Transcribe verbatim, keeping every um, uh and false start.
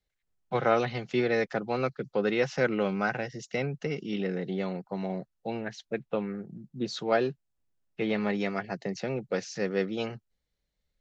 Forrarlas en fibra de carbono que podría hacerlo más resistente y le daría un, como un aspecto mm, visual que llamaría más la atención y pues se ve bien.